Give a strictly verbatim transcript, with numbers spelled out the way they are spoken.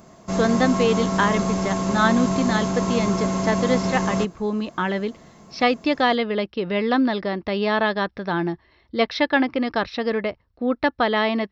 സ്വന്തം പേരിൽ ആരംഭിച്ച നാനൂറ്റി നാൽപ്പത്തിയഞ്ച് ചതുരശ്ര അടി ഭൂമി അളവിൽ ശൈത്യകാല വിളയ്ക്ക് വെള്ളം നൽകാൻ തയ്യാറാകാത്തതാണ് ലക്ഷക്കണക്കിന് കർഷകരുടെ കൂട്ടപ്പലായനത്തിന്